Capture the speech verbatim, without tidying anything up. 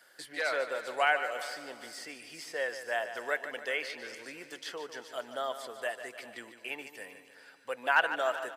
Yeah. To the, the writer of C N B C, he says that the recommendation is leave the children enough so that they can do anything, but not enough that